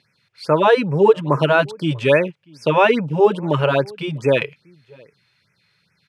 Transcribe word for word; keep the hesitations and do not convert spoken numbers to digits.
सवाई भोज महाराज की जय, सवाई भोज महाराज की जय।